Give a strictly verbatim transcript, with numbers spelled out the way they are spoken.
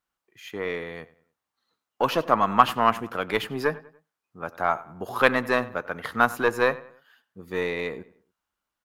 שאו שאתה ממש ממש מתרגש מזה, ואתה בוחן את זה, ואתה נכנס לזה,